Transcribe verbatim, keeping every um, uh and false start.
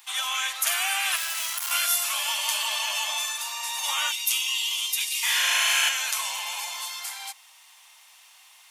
Cuánto te quiero.